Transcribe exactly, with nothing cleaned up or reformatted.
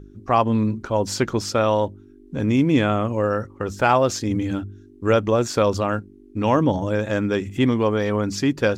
problem called sickle cell anemia or, or thalassemia. Red blood cells aren't normal, and the hemoglobin A one C test